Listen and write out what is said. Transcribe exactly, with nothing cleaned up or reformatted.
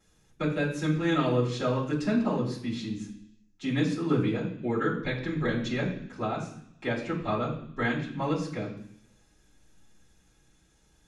But that's simply an olive shell of the tenth olive species. Genus Olivia, order Pectenbranchia, class Gastropoda, branch Mollusca.